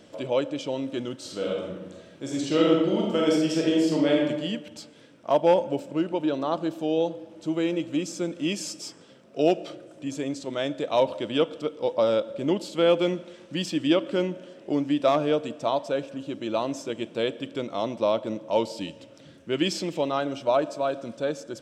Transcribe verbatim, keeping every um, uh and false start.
die heute schon genutzt werden. Es ist schön und gut, wenn es diese Instrumente gibt, aber worüber wir nach wie vor zu wenig wissen, ist, ob diese Instrumente auch gewirkt, äh, genutzt werden, wie sie wirken und wie daher die tatsächliche Bilanz der getätigten Anlagen aussieht. Wir wissen von einem schweizweiten Test des